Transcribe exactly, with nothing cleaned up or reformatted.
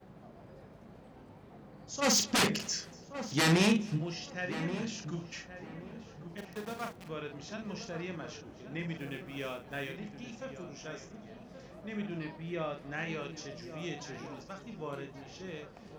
ساسپکت یعنی مشتری مشکوک. ابتدا وقتی وارد میشن مشتری مشکوکه، نمیدونه بیاد نیاد، کیف فروش هست دیگه، نمیدونه بیاد نیاد چجوریه چجوریه. وقتی وارد میشه